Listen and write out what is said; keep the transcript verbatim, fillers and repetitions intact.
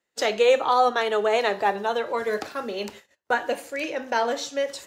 I gave all of mine away and I've got another order coming, but the free embellishment